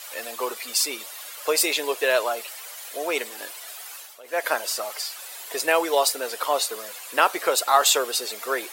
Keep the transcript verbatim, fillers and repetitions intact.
and then go to P C. PlayStation looked at it like, well, wait a minute. Like, that kind of sucks. Because now we lost them as a customer. Not because our service isn't great.